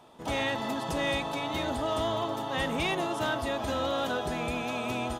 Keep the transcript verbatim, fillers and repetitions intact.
Who's taking you home and in whose arms you're gonna be.